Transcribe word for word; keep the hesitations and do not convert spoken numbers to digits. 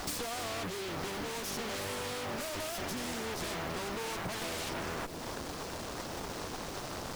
Sorry, no more shame, no more tears, and no more pain.